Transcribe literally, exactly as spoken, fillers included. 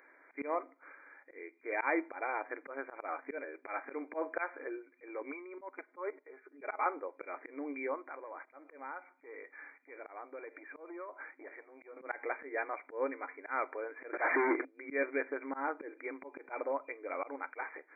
eh, que hay para hacer todas esas grabaciones. Para hacer un podcast, el, el, lo mínimo que estoy es grabando, pero haciendo un guión tardo bastante más que, que grabando el episodio, y haciendo un guión de una clase ya no os puedo ni imaginar, pueden ser casi diez veces más del tiempo que tardo en grabar una clase.